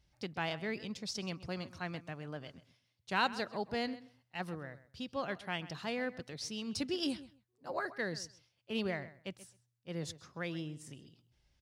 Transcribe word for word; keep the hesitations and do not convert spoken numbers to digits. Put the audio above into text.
by a very interesting employment climate that we live in. Jobs are open everywhere. People are trying to hire, but there seem to be no workers anywhere. It's it is crazy.